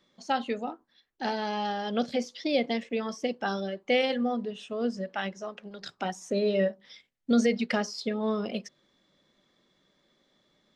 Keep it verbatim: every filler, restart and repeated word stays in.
Ça, tu vois? Heu, notre esprit est influencé par, heu, tellement de choses, par exemple notre passé, heu, nos éducations, et